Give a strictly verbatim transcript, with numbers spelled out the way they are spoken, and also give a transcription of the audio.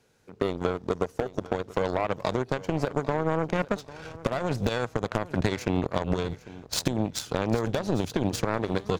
being the, the, the focal point for a lot of other tensions that were going on on campus, but I was there for the confrontation um, with students, and there were dozens of students surrounding Nicholas